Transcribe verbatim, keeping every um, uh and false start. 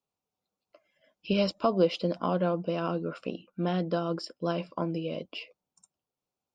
He has published an autobiography, "Mad Dog's Life on the Edge".